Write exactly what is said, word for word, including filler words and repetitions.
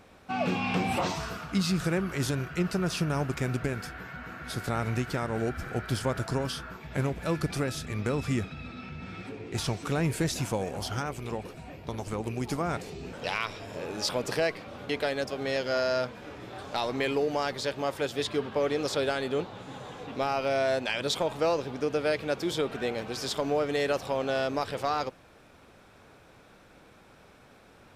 Easy Grem is een internationaal bekende band. Ze traden dit jaar al op op de Zwarte Cross en op Alcatraz in België. Is zo'n klein festival als Havenrock dan nog wel de moeite waard? Ja, het is gewoon te gek. Hier kan je net wat meer, uh, ja, wat meer lol maken, zeg maar. Een fles whisky op het podium, dat zou je daar niet doen. Maar uh, nee, dat is gewoon geweldig. Ik bedoel, daar werk je naartoe, zulke dingen. Dus het is gewoon mooi wanneer je dat gewoon uh, mag ervaren.